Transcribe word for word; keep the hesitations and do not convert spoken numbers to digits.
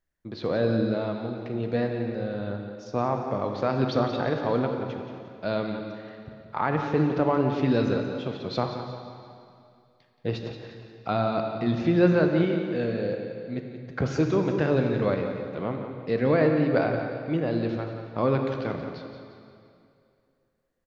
بسؤال آه، ممكن يبان آه، صعب او سهل، بصراحه مش عارف، هقول لك ونشوف. أم، عارف فيلم طبعا الفيل الازرق، شفته صح؟ قشطه. آه الفيل الازرق دي آه مت- قصته متاخده من روايه، تمام؟ الروايه دي بقى مين الفها؟ هقول لك اختيارات.